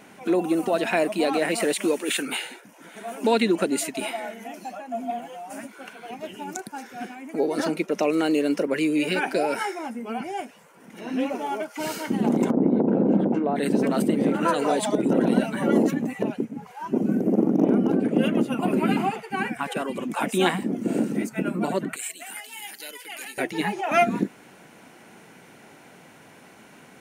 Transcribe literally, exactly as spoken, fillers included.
लोग जिनको आज हायर किया गया है इस रेस्क्यू ऑपरेशन में। बहुत ही दुखद स्थिति है। गोवंशों की प्रताड़ना निरंतर बढ़ी हुई है। एक ला रहे थे तो रास्ते में फंसा हुआ, इसको भी ऊपर ले जाना है। हाँ, चारों तरफ घाटियां हैं, बहुत गहरी घाटियां हैं, हजारों फीट गहरी घाटियां हैं।